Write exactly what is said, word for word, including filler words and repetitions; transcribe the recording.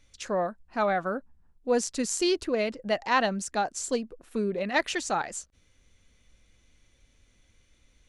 chore, however, was to see to it that Adams got sleep, food, and exercise.